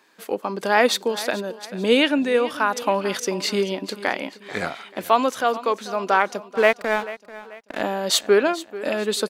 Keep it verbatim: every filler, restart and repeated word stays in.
of aan bedrijfskosten. En het merendeel gaat gewoon richting Syrië en Turkije. Ja. En van dat geld kopen ze dan daar ter plekke uh, spullen. Uh, dus dat